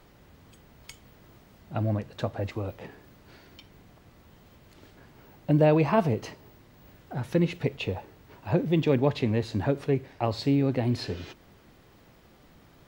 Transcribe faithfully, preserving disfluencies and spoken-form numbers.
And we'll make the top edge work. And there we have it, a finished picture. I hope you've enjoyed watching this, and hopefully I'll see you again soon.